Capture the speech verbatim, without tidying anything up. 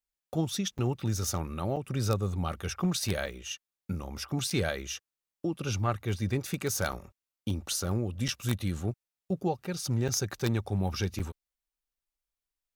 consiste na utilização não autorizada de marcas comerciais, nomes comerciais, outras marcas de identificação, impressão ou dispositivo ou qualquer semelhança que tenha como objetivo